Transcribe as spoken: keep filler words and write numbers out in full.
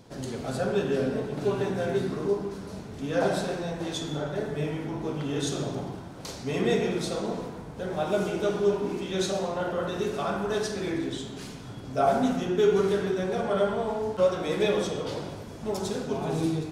Assembly చేయాలి. ఇంకోటి ఏంటంటే ఇప్పుడు టీఆర్ఎస్ ఏం చేస్తుందంటే మేము ఇప్పుడు కొన్ని చేస్తున్నాము, మేమే గెలుస్తాము, మళ్ళీ మిగతా కూడా పూర్తి చేస్తాము అన్నటువంటిది కాన్ఫిడెన్స్ క్రియేట్ చేస్తుంది. దాన్ని దింపే కొట్టే విధంగా మనము మేమే వస్తున్నాము, నువ్వు వచ్చే పూర్తి